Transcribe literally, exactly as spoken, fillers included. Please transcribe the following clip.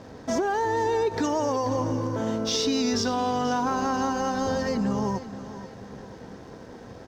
She's all I